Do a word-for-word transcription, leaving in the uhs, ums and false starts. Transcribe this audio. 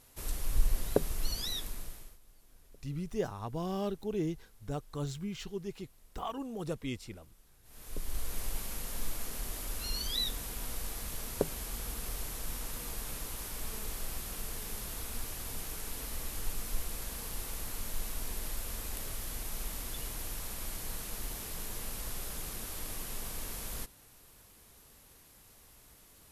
টিভিতে আবার করে "দ্য কসবি শো" দেখে দারুণ মজা পেয়েছিলাম।